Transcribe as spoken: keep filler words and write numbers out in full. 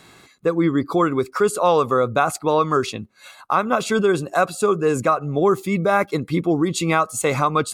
that we recorded with Chris Oliver of Basketball Immersion. I'm not sure there's an episode that has gotten more feedback and people reaching out to say how much